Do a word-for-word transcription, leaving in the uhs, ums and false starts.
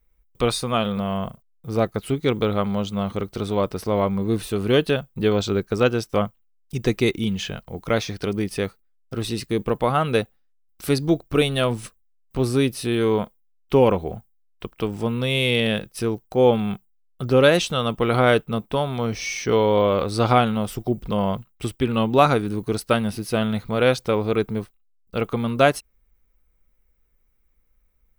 Персонально Зака Цукерберга можна характеризувати словами «ви все врете», «де ваші доказательства» і таке інше. У кращих традиціях російської пропаганди Фейсбук прийняв позицію торгу. Тобто вони цілком доречно наполягають на тому, що загального сукупного суспільного блага від використання соціальних мереж та алгоритмів рекомендацій